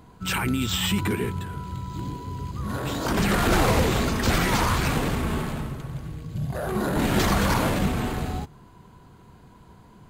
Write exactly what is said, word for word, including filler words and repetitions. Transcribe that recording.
Chinese secret.